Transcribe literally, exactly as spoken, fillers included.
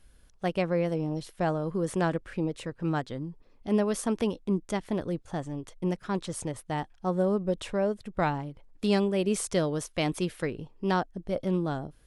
like every other youngish fellow who was not a premature curmudgeon, and there was something indefinitely pleasant in the consciousness that, although a betrothed bride, the young lady still was fancy-free, not a bit in love,